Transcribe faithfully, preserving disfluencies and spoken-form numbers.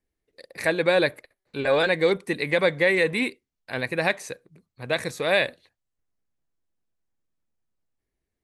خلي بالك، لو انا جاوبت الاجابه الجايه دي انا كده هكسب، ما ده اخر سؤال.